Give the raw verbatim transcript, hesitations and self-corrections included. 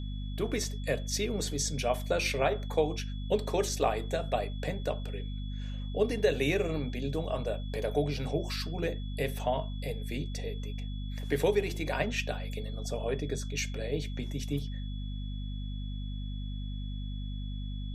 Du bist Erziehungswissenschaftler, Schreibcoach und Kursleiter bei Pentaprim und in der Lehrerinnenbildung an der Pädagogischen Hochschule F H N W tätig. Bevor wir richtig einsteigen in unser heutiges Gespräch, bitte ich dich,